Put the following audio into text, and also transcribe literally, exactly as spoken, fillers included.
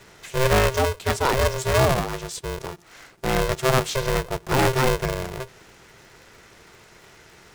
귀를 좀 켜서 알려주세요 하셨습니다. 네, 졸업 시즌에 꼭 봐야 될